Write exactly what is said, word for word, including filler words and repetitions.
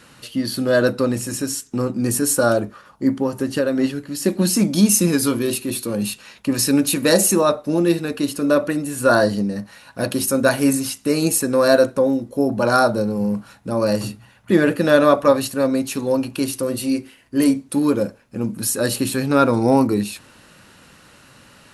Acho que isso não era tão necess- não- necessário. O importante era mesmo que você conseguisse resolver as questões, que você não tivesse lacunas na questão da aprendizagem, né? A questão da resistência não era tão cobrada no, na U E R J. Primeiro que não era uma prova extremamente longa em questão de leitura. Eu não- as questões não eram longas.